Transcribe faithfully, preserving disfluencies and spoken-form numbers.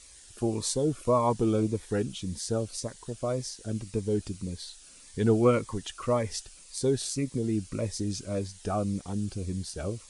fall so far below the French in self-sacrifice and devotedness, in a work which Christ so signally blesses as done unto himself?